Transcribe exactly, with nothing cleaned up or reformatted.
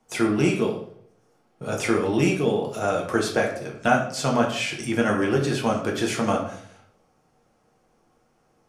through legal, uh, through a legal uh, perspective, not so much even a religious one, but just from a